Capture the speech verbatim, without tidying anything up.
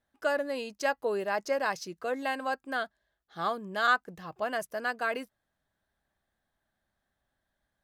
कर्नईच्या कोयराचे राशीकडल्यान वतना हांव नाक धांपनासतना गाडी